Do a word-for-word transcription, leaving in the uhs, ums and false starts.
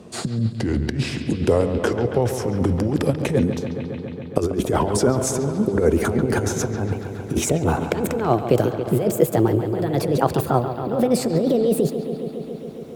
der dich und deinen Körper von Geburt an kennt. Also nicht die Hausärzte oder die Krankenkasse, sondern ich selber. Ganz genau, Peter. Selbst ist der Mann oder natürlich auch die Frau. Nur wenn es schon regelmäßig